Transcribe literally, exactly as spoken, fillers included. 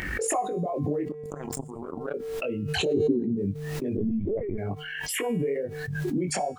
It's talking about Grape France, a play in, in the league right now. From there, we talk